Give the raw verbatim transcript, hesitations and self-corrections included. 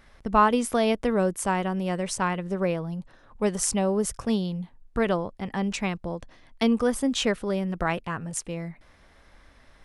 The bodies lay at the roadside on the other side of the railing, where the snow was clean, brittle, and untrampled, and glistened cheerfully in the bright atmosphere.